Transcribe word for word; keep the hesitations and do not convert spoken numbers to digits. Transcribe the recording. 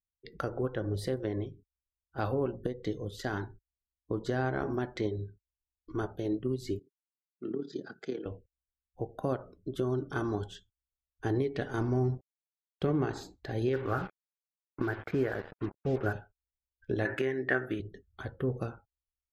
Kaguta Museveni, Ahol Betty Ochan, Ojara Martin Mapinduzi, Lucy Akelo, Okot John Amos, Anita Among, Thomas Tayeba, Mathias Mpuga, Lagen David Atuka,